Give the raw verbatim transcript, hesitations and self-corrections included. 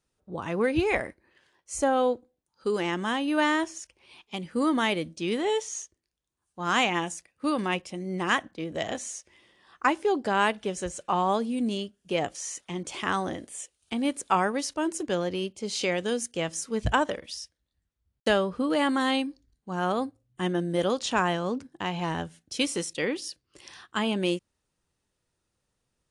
why we're here. So, who am I, you ask? And who am I to do this? Well, I ask, who am I to not do this? I feel God gives us all unique gifts and talents, and it's our responsibility to share those gifts with others. So who am I? Well, I'm a middle child. I have two sisters. I am a